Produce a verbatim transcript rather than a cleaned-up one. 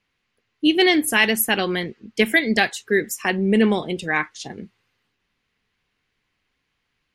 Even inside a settlement, different Dutch groups had minimal interaction.